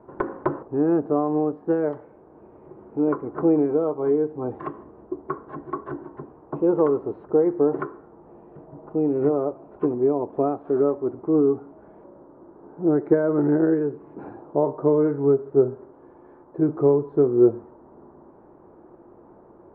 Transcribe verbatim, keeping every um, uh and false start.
Yeah, it's almost there. And I can clean it up. I use my chisel as a scraper. Clean it up. It's going to be all plastered up with glue. My cabin area is all coated with the two coats of the